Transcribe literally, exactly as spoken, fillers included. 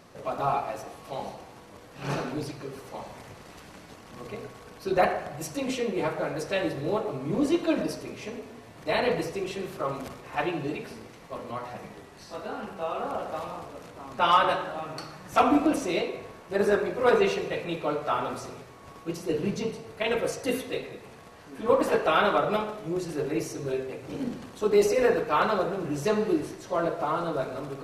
pada as a form, as a musical form. Okay? So that distinction we have to understand is more a musical distinction than a distinction from having lyrics or not having lyrics. Tana. Some people say there is an improvisation technique called Tanam singing, which is a rigid, kind of a stiff technique. If you notice the Tana Varnam uses a very similar technique. So they say that the Tana Varnam resembles, it's called a Tana Varnam because